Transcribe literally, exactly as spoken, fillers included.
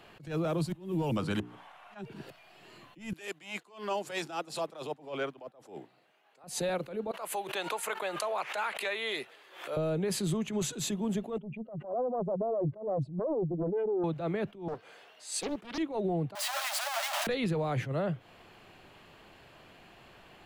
Era o segundo gol, mas ele... E de bico não fez nada, só atrasou pro goleiro do Botafogo. Tá certo, ali o Botafogo tentou frequentar o ataque aí uh, nesses últimos segundos, enquanto o time tá falando, mas a bola está nas mãos do goleiro Dameto sem perigo algum. Tá sinalizando aí três, eu acho, né?